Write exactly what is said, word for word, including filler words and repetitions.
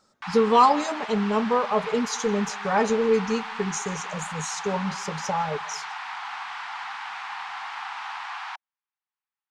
The volume and number of instruments gradually decreases as the storm subsides.